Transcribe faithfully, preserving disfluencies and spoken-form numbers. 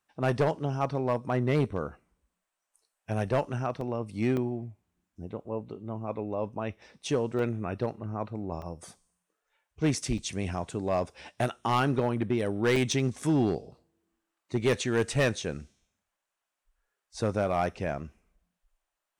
And I don't know how to love my neighbor. And I don't know how to love you. And I don't know how to love my children. And I don't know how to love. Please teach me how to love. And I'm going to be a raging fool to get your attention so that I can